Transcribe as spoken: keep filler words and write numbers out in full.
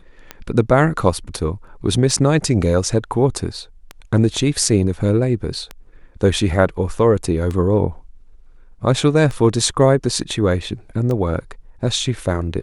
But the Barrack Hospital was Miss Nightingale's headquarters, and the chief scene of her labours, though she had authority over all. I shall therefore describe the situation and the work as she found it.